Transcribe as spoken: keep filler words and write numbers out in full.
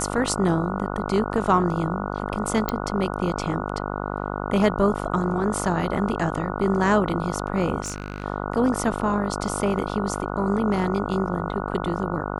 it's first known that the Duke of Omnium had consented to make the attempt, they had both on one side and the other been loud in his praise, going so far as to say that he was the only man in England who could do the work.